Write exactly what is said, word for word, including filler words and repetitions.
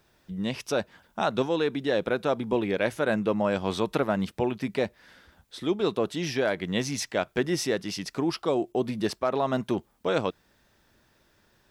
nechce a do volieb ide aj preto, aby boli referendum o jeho zotrvaní v politike. Sľúbil totiž, že ak nezíska päťdesiat tisíc krúžkov, odíde z parlamentu. Po jeho